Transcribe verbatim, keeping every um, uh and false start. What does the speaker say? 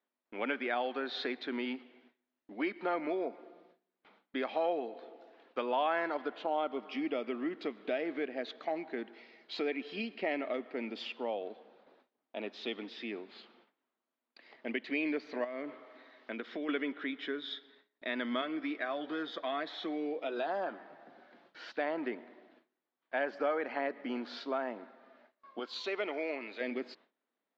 One of the elders said to me, "Weep no more. Behold, the Lion of the tribe of Judah, the Root of David, has conquered, so that he can open the scroll and its seven seals." And between the throne and the four living creatures, and among the elders, I saw a lamb standing as though it had been slain, with seven horns and with